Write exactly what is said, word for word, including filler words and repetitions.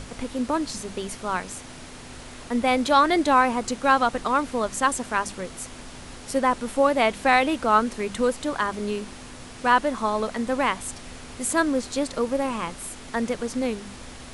picking bunches of these flowers. And then John and Darry had to grab up an armful of sassafras roots, so that before they had fairly gone through Toadstool Avenue, Rabbit Hollow and the rest, the sun was just over their heads, and it was noon.